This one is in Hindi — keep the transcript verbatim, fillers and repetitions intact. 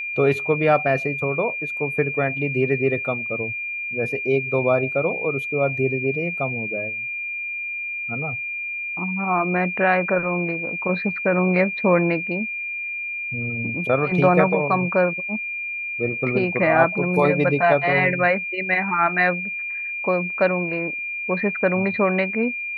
तो इसको भी आप ऐसे ही छोड़ो, इसको फ्रिक्वेंटली धीरे धीरे कम करो। जैसे एक दो बार ही करो और उसके बाद धीरे धीरे ये कम हो जाएगा, है ना। हाँ, मैं ट्राई करूंगी, कोशिश करूंगी अब छोड़ने की। हम्म चलो इन ठीक है दोनों को तो। कम कर दूं। बिल्कुल ठीक बिल्कुल, है, आपको आपने कोई मुझे भी दिक्कत बताया, हो। एडवाइस दी, मैं हाँ मैं अब को करूंगी, कोशिश करूंगी छोड़ने की।